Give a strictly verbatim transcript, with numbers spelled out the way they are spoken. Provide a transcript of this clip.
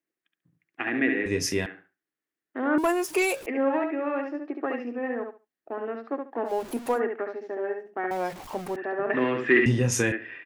A M D decía. Ah, pues es que luego yo ese tipo de cifras lo conozco como un tipo de procesadores para computadoras. No, sí, ya sé.